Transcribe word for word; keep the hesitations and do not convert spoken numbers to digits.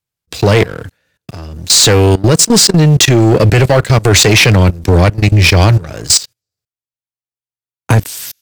player. Um, so let's listen into a bit of our conversation on broadening genres. I've